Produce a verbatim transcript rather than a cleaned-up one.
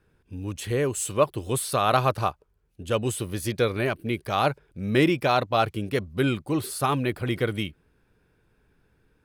مجھے اس وقت غصہ آ رہا تھا جب اس وزیٹر نے اپنی کار میری کار پارکنگ کے بالکل سامنے کھڑی کر دی۔